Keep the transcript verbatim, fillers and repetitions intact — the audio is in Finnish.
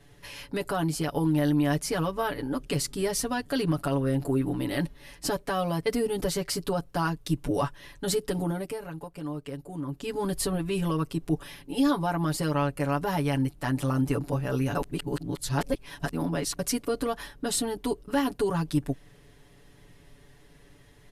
mekaanisia ongelmia, että siellä on vaan, no keski-iässä vaikka limakalvojen kuivuminen. Saattaa olla, että yhdyntäseksi tuottaa kipua. No sitten kun on ne kerran kokenut oikein kunnon kivun, että semmoinen vihlova kipu, niin ihan varmaan seuraavalla kerralla vähän jännittää niitä lantion pohjalla. Ja sitten voi tulla myös semmoinen tu- vähän turha kipu.